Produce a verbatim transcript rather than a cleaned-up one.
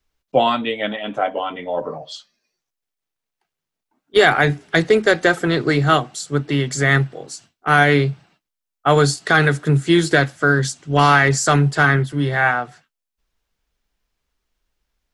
bonding and anti-bonding orbitals. Yeah, I I think that definitely helps with the examples. I I was kind of confused at first why sometimes we have